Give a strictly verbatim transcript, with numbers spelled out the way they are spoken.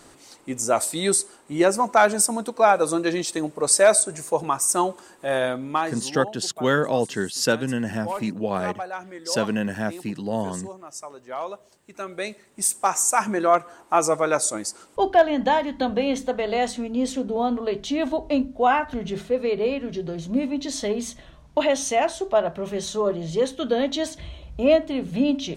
e desafios, e as vantagens são muito claras, onde a gente tem um processo de formação é, mais Construct a square altar seven and a half feet wide, seven and a half feet long. Na sala de aula e também espaçar melhor as avaliações. O calendário também estabelece o início do ano letivo em quatro de fevereiro de dois mil e vinte e seis, o recesso para professores e estudantes entre vinte